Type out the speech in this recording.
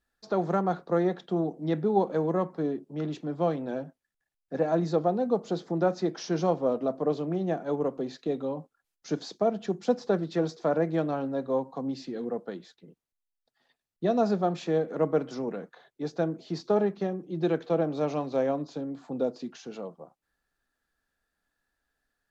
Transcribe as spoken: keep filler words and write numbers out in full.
w ramach projektu Nie było Europy, mieliśmy wojnę, realizowanego przez Fundację Krzyżowa dla Porozumienia Europejskiego przy wsparciu przedstawicielstwa regionalnego Komisji Europejskiej. Ja nazywam się Robert Żurek. Jestem historykiem i dyrektorem zarządzającym Fundacji Krzyżowa.